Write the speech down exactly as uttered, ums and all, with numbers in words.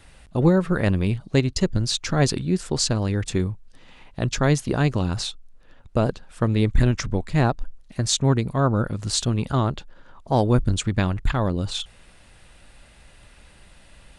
Aware of her enemy, Lady Tippins tries a youthful sally or two, and tries the eyeglass, but from the impenetrable cap and snorting armor of the stony aunt, all weapons rebound powerless.